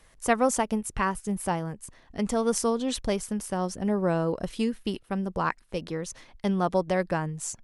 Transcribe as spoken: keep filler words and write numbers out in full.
Several seconds passed in silence, until the soldiers placed themselves in a row a few feet from the black figures and leveled their guns.